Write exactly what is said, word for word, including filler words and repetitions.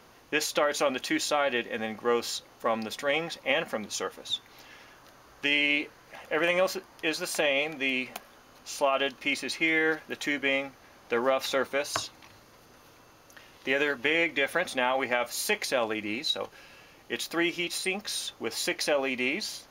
This starts on the two-sided and then grows from the strings and from the surface. The everything else is the same. The slotted pieces here, the tubing, the rough surface. The other big difference, now we have six L E Ds. So it's three heat sinks with six L E Ds.